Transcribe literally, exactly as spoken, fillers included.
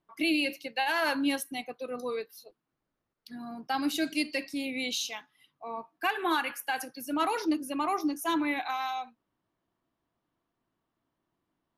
креветки, да, местные, которые ловят, там еще какие-то такие вещи. Кальмары, кстати, вот из замороженных, замороженных самые